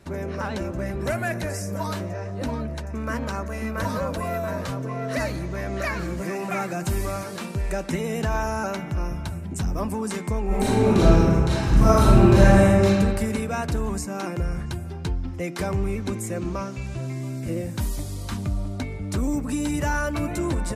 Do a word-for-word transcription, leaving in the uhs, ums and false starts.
Remix. Man away, man away, man away. Gatima, gatera. Nzaba mvuze ko nguma. Tukiri bato sana. Reka nkwibutse ma. Tubwira n'utuje.